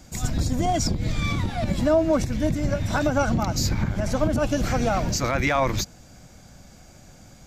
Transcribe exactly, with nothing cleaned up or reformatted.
سداس شنو هو المشكل بديتي تحمل اغماس يا سوق مش راكي الخضياور صغار دياور